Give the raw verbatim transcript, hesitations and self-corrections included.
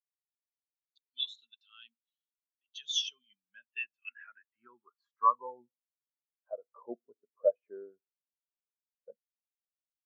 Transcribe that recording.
Most of the time, they just show you methods on how to deal with struggles, how to cope with the pressure. But